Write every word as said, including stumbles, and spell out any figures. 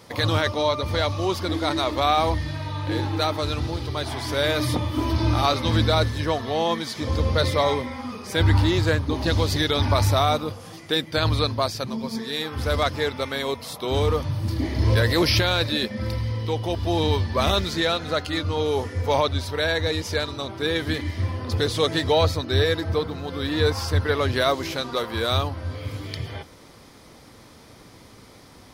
Quem não recorda, foi a música do carnaval. Ele está fazendo muito mais sucesso. As novidades de João Gomes, que o pessoal sempre quis, a gente não tinha conseguido ano passado. Tentamos ano passado, não conseguimos. Zé Vaqueiro também, outro estouro. E aqui o Xande tocou por anos e anos aqui no Forró do Esfrega, e esse ano não teve. As pessoas que gostam dele, todo mundo ia, sempre elogiava o Xande do Avião.